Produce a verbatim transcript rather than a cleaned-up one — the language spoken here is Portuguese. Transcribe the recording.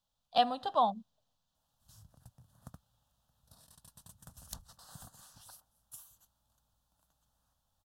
É muito bom.